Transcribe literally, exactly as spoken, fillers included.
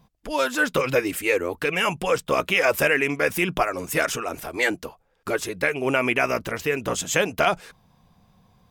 Pues estos de Difiero, que me han puesto aquí a hacer el imbécil para anunciar su lanzamiento. Que si tengo una mirada trescientos sesenta...